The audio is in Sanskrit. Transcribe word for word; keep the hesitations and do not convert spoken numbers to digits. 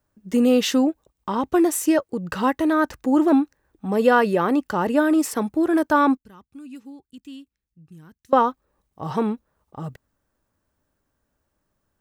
दिनेषु आपणस्य उद्घाटनात् पूर्वं मया यानि कार्याणि सम्पूर्णतां प्राप्नुयुः इति ज्ञात्वा अहम् अबिभेयम्।